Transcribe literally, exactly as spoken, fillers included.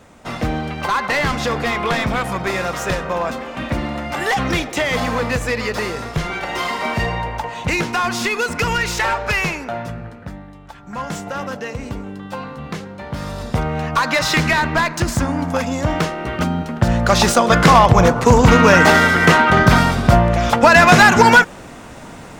I damn sure can't blame her for being upset, boys. Let me tell you what this idiot did. He thought she was going shopping most of the day. I guess she got back too soon for him, cause she saw the car when it pulled away. Whatever that woman